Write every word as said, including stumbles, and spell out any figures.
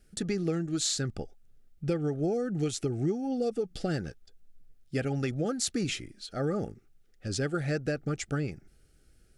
to be learned was simple. The reward was the rule of a planet. Yet only one species, our own, has ever had that much brain.